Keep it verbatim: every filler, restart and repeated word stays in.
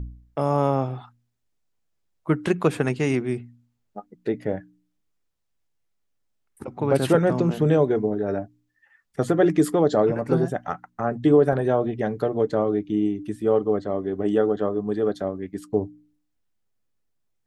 आ, कोई trick question है क्या ये भी? हाँ ठीक है। सबको बचा बचपन में सकता हूँ तुम मैं? सुने होगे बहुत ज्यादा। सबसे पहले किसको बचाओगे, मतलब जैसे आ, आंटी को बचाने जाओगे कि अंकल को बचाओगे कि किसी और को बचाओगे, भैया को बचाओगे, मुझे बचाओगे, किसको?